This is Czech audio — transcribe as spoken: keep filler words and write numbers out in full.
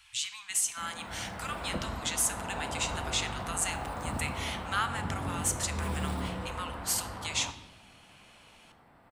živým vysíláním. Kromě toho, že se budeme těšit na vaše dotazy a podněty, máme pro vás připravenou i malou soutěž.